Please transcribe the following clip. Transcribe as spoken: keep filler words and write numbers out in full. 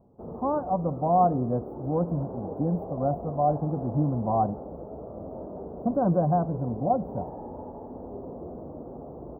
part of the body that's working against the rest of the body, think of the human body. Sometimes that happens in blood cells.